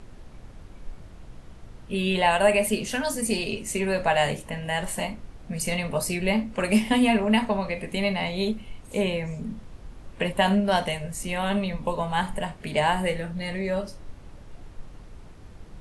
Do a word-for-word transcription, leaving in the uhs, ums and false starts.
Y la verdad que sí, yo no sé si sirve para distenderse, Misión Imposible, porque hay algunas como que te tienen ahí eh, prestando atención y un poco más transpiradas de los nervios.